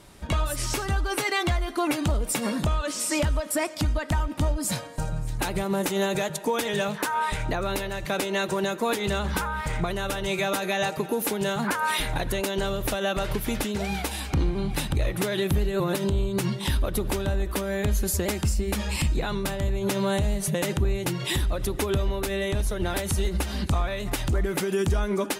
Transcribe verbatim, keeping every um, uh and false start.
Coulda go sit and got the remote. See I go take you go down pose. Agamazina gatkolera nabangana kabina kona kolina bana banega bagala kukufuna atenga nabafala bakufitina. Mm, get ready for the one in otukula bikore so sexy yambale binyuma ese kwedi otukula mobile yo so nice. Alright, ready for the jungle